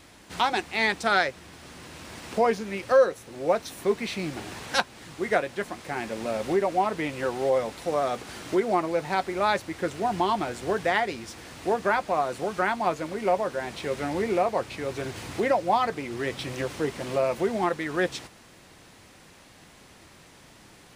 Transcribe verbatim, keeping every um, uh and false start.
I'm an anti-poison the earth. What's Fukushima? We got a different kind of love. We don't want to be in your royal club. We want to live happy lives because we're mamas, we're daddies, we're grandpas, we're grandmas, and we love our grandchildren, we love our children. We don't want to be rich in your freaking love. We want to be rich